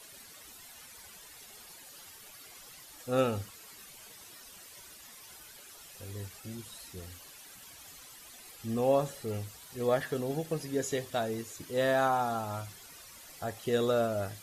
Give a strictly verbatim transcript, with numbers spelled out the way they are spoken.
Ah, Levúcia. Nossa, eu acho que eu não vou conseguir acertar esse. É a aquela